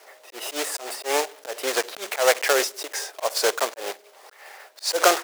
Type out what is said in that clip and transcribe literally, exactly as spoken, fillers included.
This is something that is a key characteristic of the company. Second